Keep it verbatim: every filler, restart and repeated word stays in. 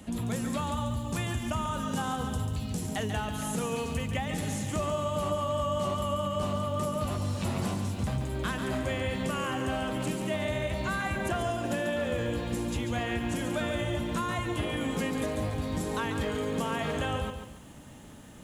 When wrong with all love, a love so big and strong. And when my love today, I told her, she went away. I knew it, I knew my love.